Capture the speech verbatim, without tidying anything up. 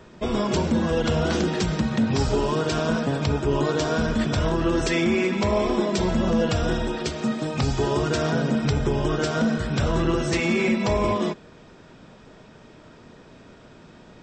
مبارک مبارک مبارک نوروزی ما مبارک مبارک مبارک نوروزی ما